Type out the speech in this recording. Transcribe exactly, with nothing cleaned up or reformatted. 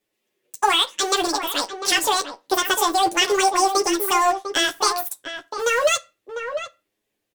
Or, I'm never going to get this right. Capture it, because that's such a very black and white way of thinking. It's so uh, fixed. Uh, no, not, no, not